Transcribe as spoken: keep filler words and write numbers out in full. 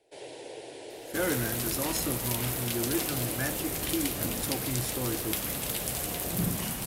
Fairyland is also home to the original Magic Key and Talking Stories with Me.